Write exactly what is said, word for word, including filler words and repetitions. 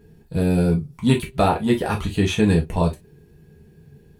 یک با... یک اپلیکیشن پاد